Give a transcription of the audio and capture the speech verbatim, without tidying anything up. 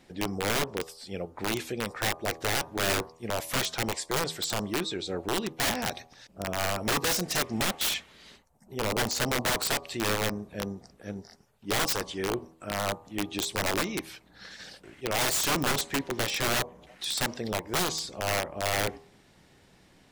do more with, you know, griefing and crap like that, where, you know, a first-time experience for some users are really bad. Uh, I mean, it doesn't take much, you know, when someone walks up to you and, and, and yells at you, uh, you just want to leave. You know, I assume most people that show up to something like this are, are